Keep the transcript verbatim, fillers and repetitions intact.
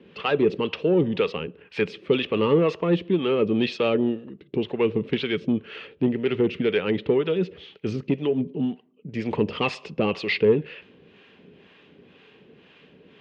treibe jetzt mal Torhüter sein. Ist jetzt völlig Banane das Beispiel, ne? Also nicht sagen, Thomas Koppmann von Fischer jetzt ein linker Mittelfeldspieler, der eigentlich Torhüter ist. Es geht nur um, um diesen Kontrast darzustellen.